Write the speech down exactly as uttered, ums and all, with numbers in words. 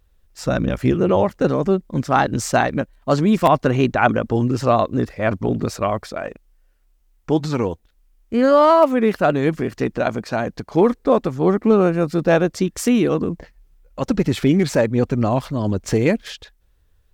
Das sagen wir an vielen Orten, oder? Und zweitens sagt man, also mein Vater hätte auch der Bundesrat nicht Herr Bundesrat gesagt. Bundesrat? Ja, vielleicht auch nicht. Vielleicht hätte er einfach gesagt, der Kurt oder der Vogler, das war ja zu dieser Zeit gewesen, oder? Oder bei den Schwingern sagt man ja den Nachnamen zuerst.